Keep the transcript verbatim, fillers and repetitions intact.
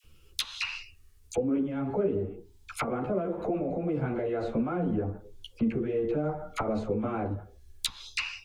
Omurunyankore abantu abarikukomoka omu ihanga lya Somalia nitubeeta Abasomali.